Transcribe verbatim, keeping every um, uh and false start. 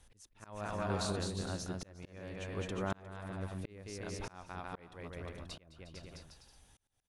Its power and wisdom as the demiurge were derived from the fierce and powerful great Radiant.